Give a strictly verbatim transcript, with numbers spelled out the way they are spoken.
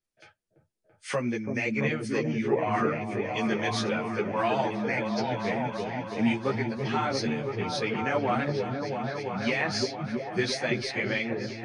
from the negative that you are in the midst of, that we're all connected to, and you look at the positive and say, you know what? Yes, this Thanksgiving,